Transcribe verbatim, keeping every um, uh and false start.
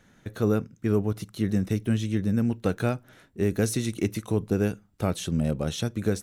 alakalı bir robotik girdiğinde, teknoloji girdiğinde mutlaka e, gazetecilik etik kodları tartışılmaya başlar. Bir gazete